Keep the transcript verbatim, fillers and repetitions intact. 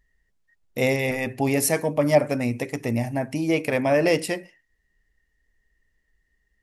Eh, pudiese acompañarte, me dijiste que tenías natilla y crema de leche.